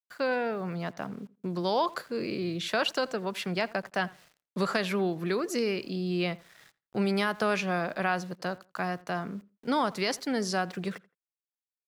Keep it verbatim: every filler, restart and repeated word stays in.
у меня там блог и еще что-то. В общем, я как-то выхожу в люди, и у меня тоже развита какая-то, ну, ответственность за других